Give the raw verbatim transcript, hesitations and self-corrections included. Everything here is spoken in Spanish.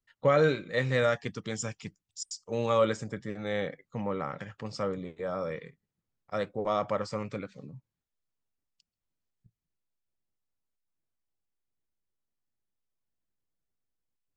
¿Cuál es la edad que tú piensas que un adolescente tiene como la responsabilidad de- adecuada para usar un teléfono?